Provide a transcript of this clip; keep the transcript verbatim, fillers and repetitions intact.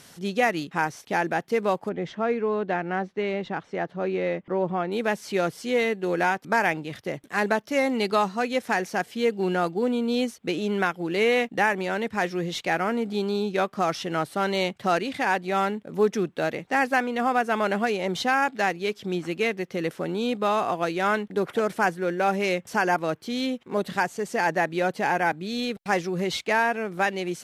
دیگری هست که البته واکنش‌هایی رو در نزد شخصیت‌های روحانی و سیاسی دولت برانگیخته. البته نگاه‌های فلسفی گوناگونی نیز به این مقوله در میان پژوهشگران دینی یا کارشناسان تاریخ ادیان وجود داره. در زمینه‌ها و زمانه‌های امشب در یک میزگرد تلفنی با آقایان دکتر فضلالله صلواتی، متخصص ادبیات عربی، پژوهشگر و نویسنده